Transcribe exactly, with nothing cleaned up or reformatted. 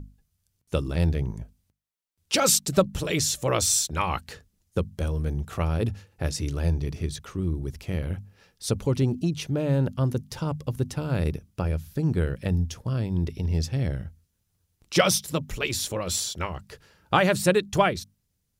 The landing. "Just the place for a Snark," the bellman cried as he landed his crew with care, supporting each man on the top of the tide by a finger entwined in his hair. "Just the place for a Snark. I have said it twice."